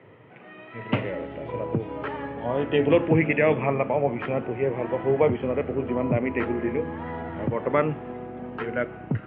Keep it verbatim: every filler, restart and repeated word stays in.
সেইটোৱে আৰু তাৰপিছত আকৌ মই টেবুলত পঢ়ি কেতিয়াও ভাল নাপাওঁ মই বিচনাত পঢ়িয়ে ভাল পাওঁ সৰুৰ পৰা বিচনাতে বহুত যিমান দামী টেবুল দিলোঁ আৰু বৰ্তমান এইবিলাক